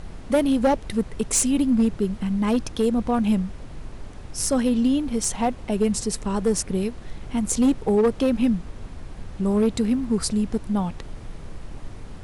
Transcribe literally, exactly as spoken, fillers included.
Then he wept with exceeding weeping, and night came upon him. So he leaned his head against his father's grave, and sleep overcame him. Glory to him who sleepeth not.